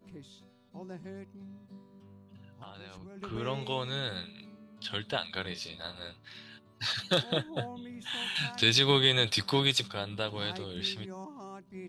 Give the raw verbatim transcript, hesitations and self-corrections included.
아, 네, 그런 거는 절대 안 가리지. 나는 돼지고기는 뒷고기집 간다고 해도 열심히